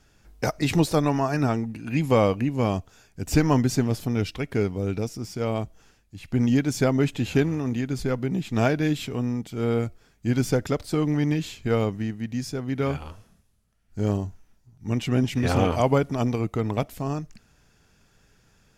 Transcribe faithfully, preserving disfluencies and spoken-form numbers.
Ja, ich muss da nochmal einhaken. Riva, Riva, erzähl mal ein bisschen was von der Strecke, weil das ist ja, ich bin jedes Jahr möchte ich hin und jedes Jahr bin ich neidisch und äh, jedes Jahr klappt es irgendwie nicht. Ja, wie, wie dies Jahr wieder. Ja. Ja. Manche Menschen müssen ja. halt arbeiten, andere können Rad fahren.